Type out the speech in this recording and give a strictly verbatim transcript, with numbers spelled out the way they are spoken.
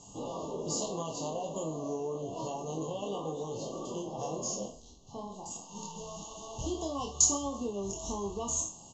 Sama cara berhubungan Paul Russell. People like twelve-year-old Paul Russell